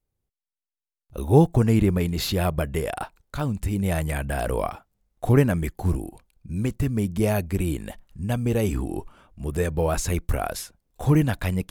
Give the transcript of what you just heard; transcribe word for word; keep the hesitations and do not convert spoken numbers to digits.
Gũkũ nĩ irĩma-inĩ cia Aberdare, kauntĩ-inĩ ya Nyandarua. Kũrĩ na mĩkuru, mĩtĩ mĩingĩ ya green na mĩraihu mũthemba wa cyprus. Kũrĩ na kanyeki